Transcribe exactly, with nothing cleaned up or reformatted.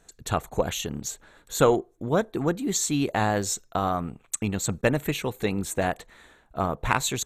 tough questions. So what what do you see as um, you know some beneficial things that uh, pastors